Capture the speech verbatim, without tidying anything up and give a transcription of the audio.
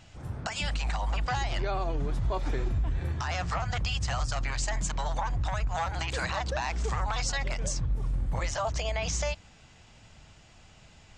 But you can call me Brian. Yo, what's poppin'? I have run the details of your sensible one point one liter hatchback through my circuits, resulting in a safe